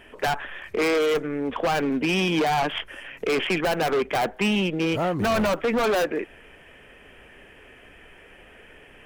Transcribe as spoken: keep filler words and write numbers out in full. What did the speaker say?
Eh, Juan Díaz, eh, Silvana Beccatini. Ah, no, no, tengo la...